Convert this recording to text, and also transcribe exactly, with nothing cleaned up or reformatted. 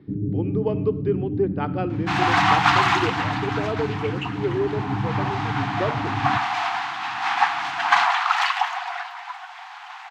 বন্ধু বান্ধবদের মধ্যে টাকার লেনদেনের প্ল্যাটফর্মগুলো এত তাড়াতাড়ি জনপ্রিয় হয়ে যাচ্ছে কথা বলতে দুর্দান্ত।